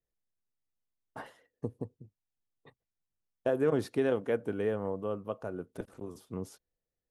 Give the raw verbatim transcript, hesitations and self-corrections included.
لا دي مشكلة بجد، اللي هي موضوع البقرة اللي بتفوز في نص